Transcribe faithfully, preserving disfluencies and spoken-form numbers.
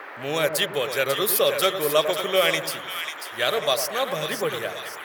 ମୁଁ ଆଜି ବଜାରରୁ ସଜ ଗୋଲାପ ଫୁଲ ଆଣିଛି। ୟାର ବାସ୍ନା ଭାରି ବଢିଆ।